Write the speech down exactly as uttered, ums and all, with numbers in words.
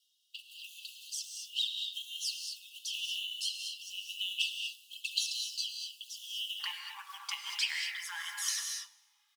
Interior designs.